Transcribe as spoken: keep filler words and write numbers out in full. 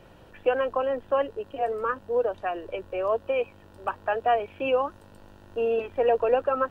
fusionan con el sol y quedan más duros, o sea, el, el pegote es bastante adhesivo y se lo coloca más